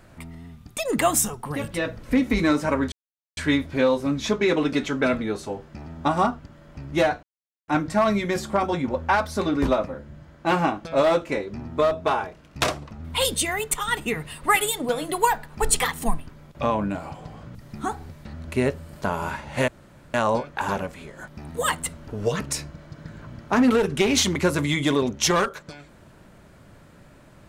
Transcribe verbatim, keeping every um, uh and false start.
Didn't go so great. Yep, yep. Fifi knows how to retrieve pills, and she'll be able to get your Metamucil. Uh-huh. Yeah. I'm telling you, Miss Crumble, you will absolutely love her. Uh-huh. Okay. Bye-bye. Hey, Jerry, Todd here. Ready and willing to work. What you got for me? Oh, no. Huh? Get the hell out of here. What? What? I'm in litigation because of you, you little jerk.